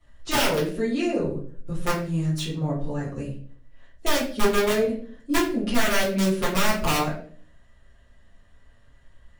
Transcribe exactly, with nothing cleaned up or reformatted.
"Jolly for you," before he answered more politely. "Thank you, Lloyd. You can count on me for my part."